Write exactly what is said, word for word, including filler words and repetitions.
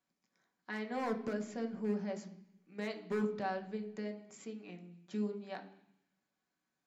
I know a person who has met both Davinder Singh and June Yap